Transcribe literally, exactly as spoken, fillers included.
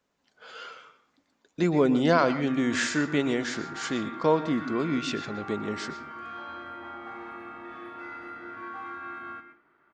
利沃尼亚韵律诗编年史是以高地德语写成的编年史。